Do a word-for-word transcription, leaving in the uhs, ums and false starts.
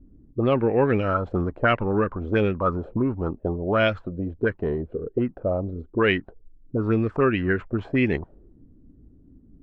The number organized and the capital represented by this movement in the last of these decades are eight times as great as in the thirty years preceding.